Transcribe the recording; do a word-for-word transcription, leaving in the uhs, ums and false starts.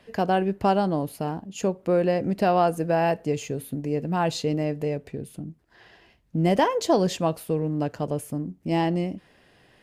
kadar bir paran olsa, çok böyle mütevazi bir hayat yaşıyorsun diyelim. Her şeyini evde yapıyorsun. Neden çalışmak zorunda kalasın? Yani